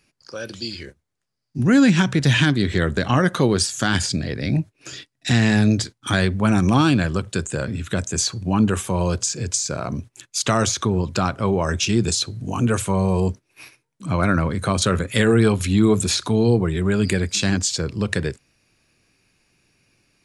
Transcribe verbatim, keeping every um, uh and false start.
Glad to be here. Really happy to have you here. The article was fascinating. And I went online, I looked at the, you've got this wonderful, it's it's um, star school dot org, this wonderful, oh, I don't know what you call it, sort of an aerial view of the school where you really get a chance to look at it